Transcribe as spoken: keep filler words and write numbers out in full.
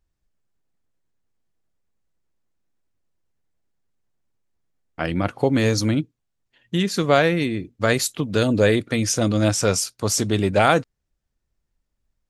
Aí marcou mesmo, hein? E isso vai, vai estudando aí, pensando nessas possibilidades.